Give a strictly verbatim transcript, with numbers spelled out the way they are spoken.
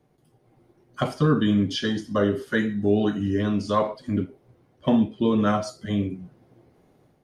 After being chased by a fake bull he ends up in Pamplona, Spain.